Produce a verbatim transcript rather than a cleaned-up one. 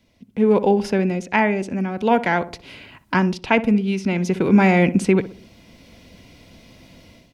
who were also in those areas, and then I would log out and type in the username as if it were my own and see what